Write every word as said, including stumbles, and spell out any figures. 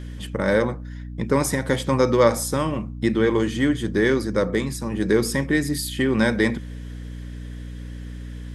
para ela. Então, assim, a questão da doação e do elogio de Deus e da bênção de Deus sempre existiu, né, dentro